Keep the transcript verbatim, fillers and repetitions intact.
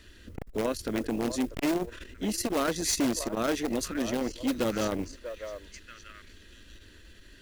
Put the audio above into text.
Gosta, também tem um bom desempenho. E silagem, sim, silagem, nossa região aqui da, da